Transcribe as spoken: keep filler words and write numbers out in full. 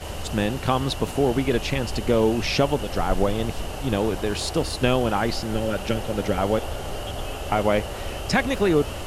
Comes before we get a chance to go shovel the driveway, and you know there's still snow and ice and all that junk on the driveway. Driveway. Technically, it would